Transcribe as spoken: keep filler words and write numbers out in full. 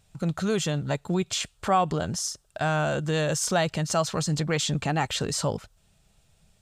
conclusion, like which problems uh, the Slack and Salesforce integration can actually solve.